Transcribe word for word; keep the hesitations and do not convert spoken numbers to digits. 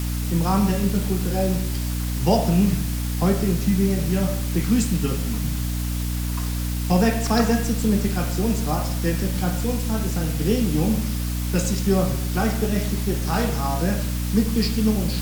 im Rahmen der interkulturellen Wochen heute in Tübingen hier begrüßen dürfen. Vorweg zwei Sätze zum Integrationsrat. Der Integrationsrat ist ein Gremium, das sich für gleichberechtigte Teilhabe, Mitbestimmung und